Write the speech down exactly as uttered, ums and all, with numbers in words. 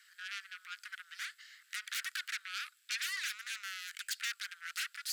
நிறைய நான் பார்த்து விரும்பல. அண்ட் அதுக்கப்புறமா அதையும் வந்து நம்ம எக்ஸ்ப்ளோர் பண்ணும்போது புதுசு